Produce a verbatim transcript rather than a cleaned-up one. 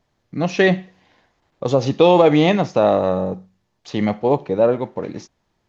No sé. O sea, si todo va bien, hasta si me puedo quedar algo por el estilo.